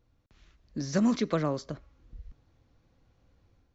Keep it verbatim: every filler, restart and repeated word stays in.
замолчи пожалуйста